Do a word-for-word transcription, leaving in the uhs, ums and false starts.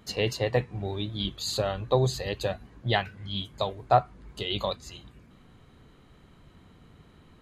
斜斜的每頁上都寫着仁義道德幾個字